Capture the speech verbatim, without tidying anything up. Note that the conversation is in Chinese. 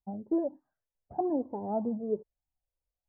嗯，就是他们想要对自己